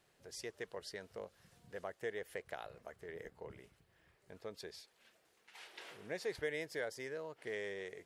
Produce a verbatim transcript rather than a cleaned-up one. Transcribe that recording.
siete por ciento de bacteria fecal, bacteria E. coli. Entonces, nuestra experiencia ha sido que,